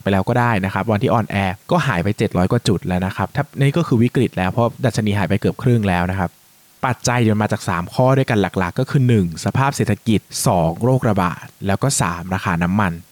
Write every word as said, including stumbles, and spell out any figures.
ไปแล้วก็ได้นะครับวันที่ออนแอร์ก็หายไปเจ็ดร้อยกว่าจุดแล้วนะครับถ้านี่ก็คือวิกฤตแล้วเพราะดัชนีหายไปเกือบครึ่งแล้วนะครับปัจจัยเดี๋ยวมาจากสามข้อด้วยกันหลักๆก็คือหนึ่งสภาพเศรษฐกิจสองโรคระบาดแล้วก็สามราคาน้ำมัน